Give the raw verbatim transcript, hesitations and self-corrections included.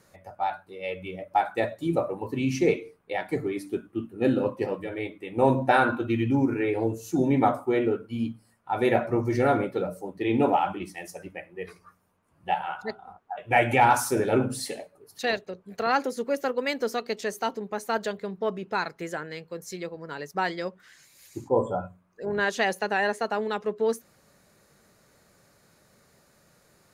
parte, è, di, è parte attiva, promotrice, e anche questo è tutto nell'ottica ovviamente non tanto di ridurre i consumi, ma quello di avere approvvigionamento da fonti rinnovabili senza dipendere da, dai gas della Russia. Ecco. Certo, tra l'altro su questo argomento so che c'è stato un passaggio anche un po' bipartisan in Consiglio Comunale, sbaglio? Su cosa? Una, cioè, è stata, era stata una proposta